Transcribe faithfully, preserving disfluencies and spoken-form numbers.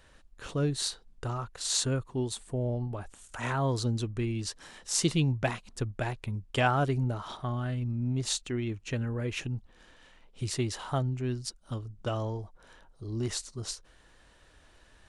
Close, dark circles formed by thousands of bees sitting back to back and guarding the high mystery of generation. He sees hundreds of dull, listless